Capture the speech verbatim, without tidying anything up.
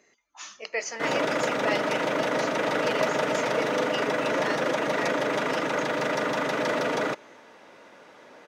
El personaje principal de algunas de sus novelas es el detective privado Ricardo Flint.